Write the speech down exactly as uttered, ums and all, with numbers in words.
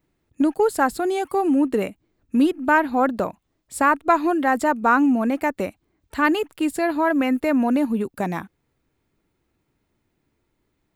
ᱱᱩᱠᱩ ᱥᱟᱥᱚᱱᱤᱭᱟᱹ ᱠᱚ ᱢᱩᱫᱽᱨᱮ ᱢᱤᱫ ᱵᱟᱨ ᱦᱚᱲᱫᱚ ᱥᱟᱛᱵᱟᱦᱚᱱ ᱨᱟᱡᱟ ᱵᱟᱝ ᱢᱚᱱᱮ ᱠᱟᱛᱮ ᱛᱷᱟᱹᱱᱤᱛ ᱠᱤᱥᱟᱹᱬ ᱦᱚᱲ ᱢᱮᱱᱛᱮ ᱢᱚᱱᱮ ᱦᱩᱭᱩᱜ ᱠᱟᱱᱟ ᱾